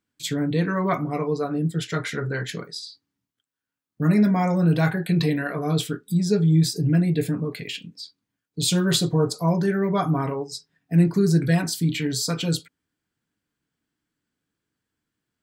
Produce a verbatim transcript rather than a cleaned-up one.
to run DataRobot models on the infrastructure of their choice. Running the model in a Docker container allows for ease of use in many different locations. The server supports all DataRobot models and includes advanced features such as